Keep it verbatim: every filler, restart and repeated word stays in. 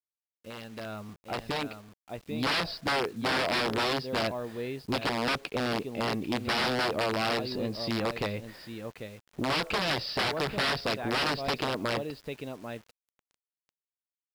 And um, I think um, I think yes, there there are ways there that are ways we can look and, can and look evaluate our lives and see okay, and see okay, what can I sacrifice? Like what is taking up my what is taking up my